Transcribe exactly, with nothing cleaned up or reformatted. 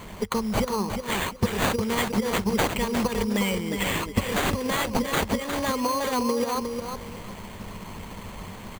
Com jo, personatges buscant vermell, personatges fent l'amor amb l'home.